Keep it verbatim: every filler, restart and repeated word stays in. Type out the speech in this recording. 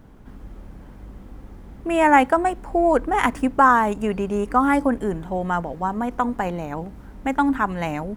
มีอะไรก็ไม่พูดไม่อธิบายอยู่ดีๆก็ให้คนอื่นโทรมาบอกว่าไม่ต้องไปแล้วไม่ต้องทำแล้ว